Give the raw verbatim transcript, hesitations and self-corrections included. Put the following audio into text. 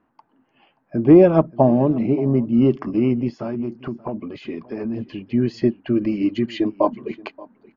Thereupon, he immediately decided to publish it and introduce it to the Egyptian public.